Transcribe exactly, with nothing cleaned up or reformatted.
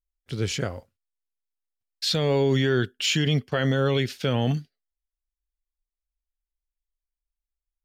to the show. So you're shooting primarily film.